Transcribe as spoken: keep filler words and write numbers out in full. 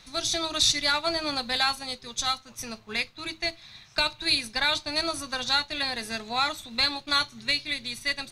Свършено разширяване на набелязаните участъци на колекторите, както и изграждане на задържателен резервоар с обем от над две хиляди и седемстотин